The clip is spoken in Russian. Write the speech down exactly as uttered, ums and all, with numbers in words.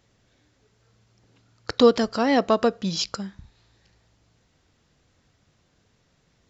кто такая папа писька